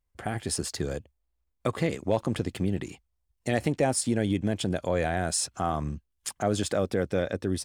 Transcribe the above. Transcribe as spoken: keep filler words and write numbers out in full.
practices to it, okay, welcome to the community. And I think that's, you know, you'd mentioned the O A I S. Um, I was just out there at the at the